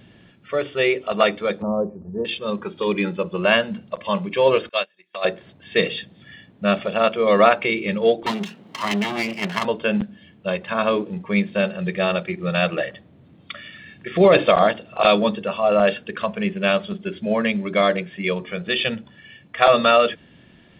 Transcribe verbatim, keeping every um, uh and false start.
Firstly, I'd like to acknowledge the traditional custodians of the land upon which all our Sky City sites sit. Ngā Whātatu Ōrākei in Auckland, Tainui in Hamilton, Ngāi Tahu in Queenstown, and the Kaurna people in Adelaide. Before I start, I wanted to highlight the company's announcements this morning regarding C E O transition. Callum Mallet